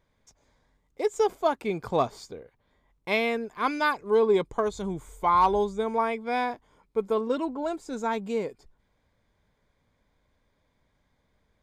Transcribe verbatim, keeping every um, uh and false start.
It's a fucking cluster. And I'm not really a person who follows them like that, but the little glimpses I get,